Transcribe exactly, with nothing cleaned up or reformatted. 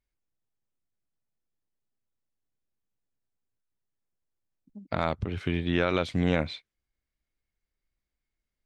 Ah, preferiría las mías.